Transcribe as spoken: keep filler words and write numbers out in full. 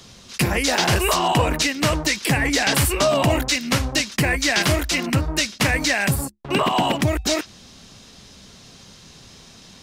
callas? No. ¿Por qué no te callas? No. ¿Por qué no te callas? ¿Por qué no te callas? No. ¿Por, por